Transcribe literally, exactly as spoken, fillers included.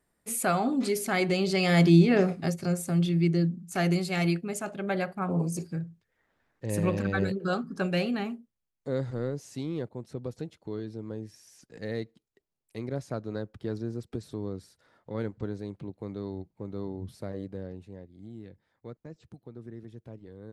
Transição de sair da engenharia, essa transição de vida, sair da engenharia e começar a trabalhar com a música. Você falou que trabalhou É, em banco também, né? aham, sim, aconteceu bastante coisa, mas é, é engraçado, né? Porque às vezes as pessoas olham, por exemplo, quando eu, quando eu saí da engenharia, ou até tipo quando eu virei vegetariano.